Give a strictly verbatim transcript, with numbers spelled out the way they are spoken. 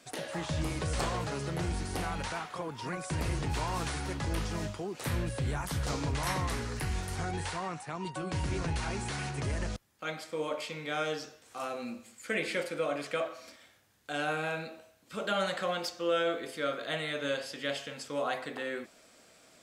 Just appreciate the song, cause the music's not about cold drinks and hitting bars. It's the cool June pool tunes, so y'all should come along. Turn this on, tell me, do you feel enticed to get it? Thanks for watching, guys. I'm pretty chuffed with what I just got. Um, put down in the comments below if you have any other suggestions for what I could do.